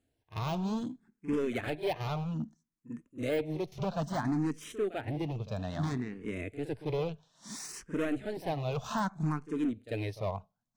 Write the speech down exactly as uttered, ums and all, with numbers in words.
암이 그 약이 암 내부로 들어가지 않으면 치료가 안 되는 거잖아요. 네네. 예, 그래서 그걸 그러한 현상을 화학공학적인 입장에서